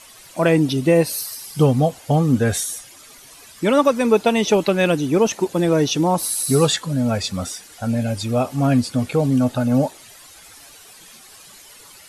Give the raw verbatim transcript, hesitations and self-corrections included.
オレンジです。どうも、ポンです。世の中全部種にしよう種ラジ、よろしくお願いします。よろしくお願いします。種ラジは毎日の興味の種を